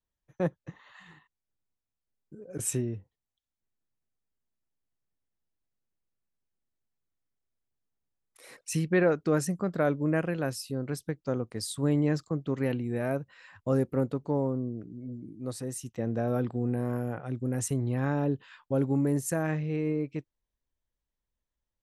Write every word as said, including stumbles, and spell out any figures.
Sí, sí, pero ¿tú has encontrado alguna relación respecto a lo que sueñas con tu realidad o de pronto con, mm, no sé si te han dado alguna, alguna señal o algún mensaje que...